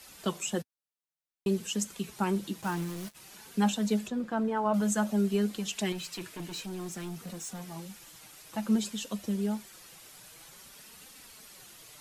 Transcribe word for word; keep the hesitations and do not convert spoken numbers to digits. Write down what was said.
To przeddzień wszystkich pań i pani. Nasza dziewczynka miałaby zatem wielkie szczęście, gdyby się nią zainteresował. Tak myślisz, Otylio?